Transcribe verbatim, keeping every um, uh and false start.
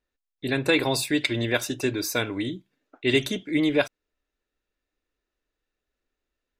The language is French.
Il intègre ensuite l'université de Saint-Louis et l'équipe universitaire.